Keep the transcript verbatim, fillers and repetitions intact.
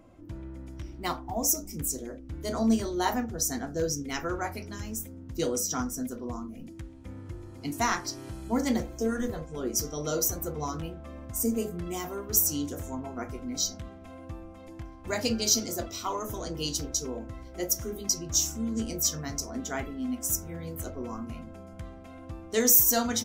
Now also consider that only eleven percent of those never recognized feel a strong sense of belonging. In fact, more than a third of employees with a low sense of belonging say they've never received a formal recognition. Recognition is a powerful engagement tool that's proving to be truly instrumental in driving an experience of belonging. There's so much